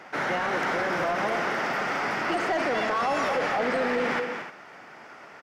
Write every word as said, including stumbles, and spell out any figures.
Down with their mouth. He said their mouths underneath